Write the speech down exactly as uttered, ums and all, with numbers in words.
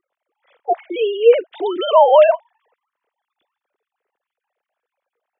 혹시 부끄러워요?